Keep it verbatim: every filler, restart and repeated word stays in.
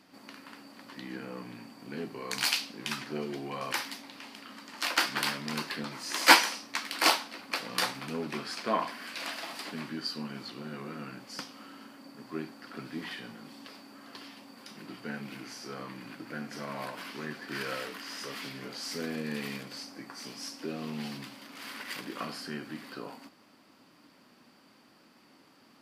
the um, labor, even though uh, many Americans uh, know the stuff. I think this one is very well. It's in great condition. And the bend is um, the bends are right here. Southern U S A and Sticks and Stone and the R C A Victor.